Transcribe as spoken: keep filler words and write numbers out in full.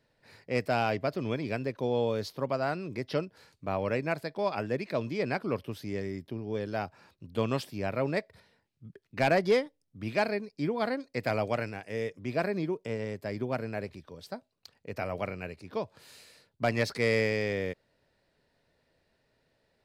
Eta aipatu nuen igandeko estropadan, Getxon, ba orain arteko alderik handienak lortu zituela Donosti Arraunek, Garaile, bigarren, hirugarren eta laugarrena. E, bigarren hiru eta hirugarrenarekiko, ezta? Eta laugarrenarekiko. Baina eske